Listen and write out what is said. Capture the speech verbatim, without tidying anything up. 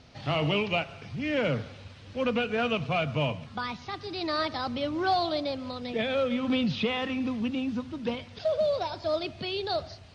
How will that? Here. What about the other five bob? By Saturday night, I'll be rolling in money. Oh, you mean sharing the winnings of the bet? Oh, that's only peanuts.